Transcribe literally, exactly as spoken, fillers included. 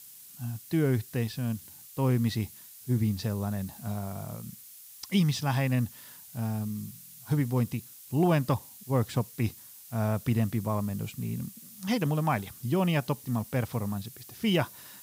työyhteisöön toimisi hyvin sellainen ää, ihmisläheinen ää, hyvinvointiluento, workshoppi, ää, pidempi valmennus, niin heitä mulle mailia. joni at optimal performance piste fi ja